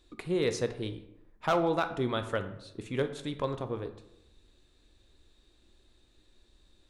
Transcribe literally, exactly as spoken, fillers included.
"Look here," said he, "how will that do, my friends, if you don't sleep on the top of it?"